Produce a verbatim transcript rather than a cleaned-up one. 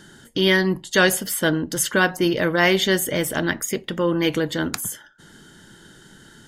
Ian Josephson described the erasures as unacceptable negligence.